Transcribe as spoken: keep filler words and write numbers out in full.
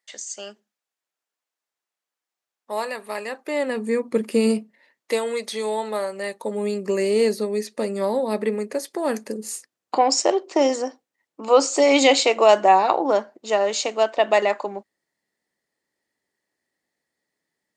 assim. Olha, vale a pena, viu, porque ter um idioma, né, como o inglês ou o espanhol abre muitas portas. Com certeza. Você já chegou a dar aula? Já chegou a trabalhar como